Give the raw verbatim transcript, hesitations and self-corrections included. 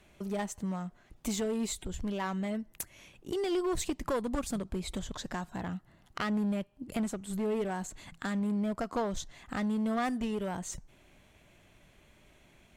διάστημα της ζωής τους μιλάμε, είναι λίγο σχετικό, δεν μπορείς να το πεις τόσο ξεκάθαρα. Αν είναι ένας από τους δύο ήρωας, αν είναι ο κακός, αν είναι ο αντίήρωας.